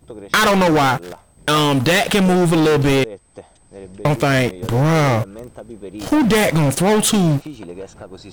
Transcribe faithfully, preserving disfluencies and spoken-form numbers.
I don't know why. Um, Dak can move a little bit. I don't think, bruh. Who Dak gonna throw to?